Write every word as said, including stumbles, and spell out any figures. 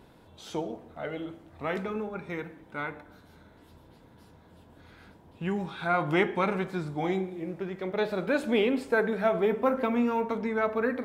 So I will write down over here that you have vapor which is going into the compressor. This means that you have vapor coming out of the evaporator.